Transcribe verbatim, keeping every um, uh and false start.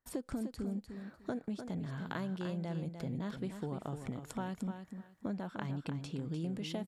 kundtun und mich danach eingehender mit den nach wie vor offenen Fragen und auch einigen Theorien beschäftigen